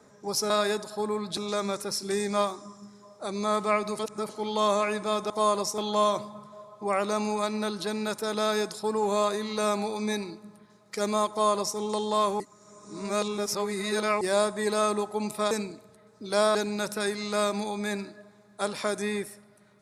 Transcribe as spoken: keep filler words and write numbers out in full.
وسيدخل الجنة تسليما. أما بعد فاتقوا الله عباد. قال صلى الله: واعلموا أن الجنة لا يدخلها إلا مؤمن، كما قال صلى الله عليه وسلم: يا بلال قم فإن لا جنة إلا مؤمن. الحديث.